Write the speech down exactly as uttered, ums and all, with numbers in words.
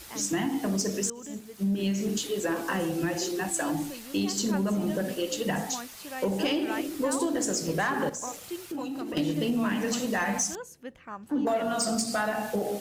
né? Então você precisa mesmo utilizar a imaginação e estimula muito a criatividade. Ok? Gostou dessas rodadas? Muito bem, tem mais atividades. Agora nós vamos para o